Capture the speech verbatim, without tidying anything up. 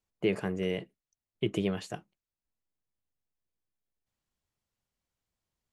っていう感じで行ってきました。